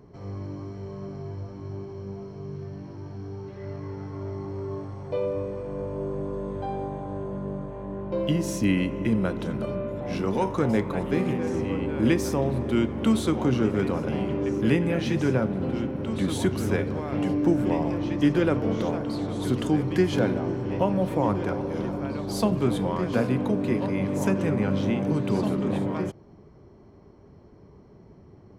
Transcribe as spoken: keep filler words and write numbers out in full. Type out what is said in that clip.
Ici et maintenant, je reconnais qu'en vérité, l'essence de tout ce que je veux dans la vie, l'énergie de l'amour, du succès, du pouvoir et de l'abondance se trouve déjà là, en mon fort intérieur, sans besoin d'aller conquérir cette énergie autour de moi.